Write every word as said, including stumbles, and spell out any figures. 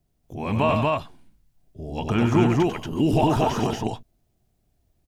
滚吧！我跟弱者无话可说。